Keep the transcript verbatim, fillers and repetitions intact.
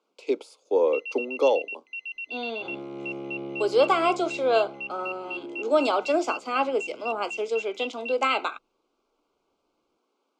tips 或忠告吗？嗯，我觉得大家就是，嗯、呃，如果你要真的想参加这个节目的话，其实就是真诚对待吧。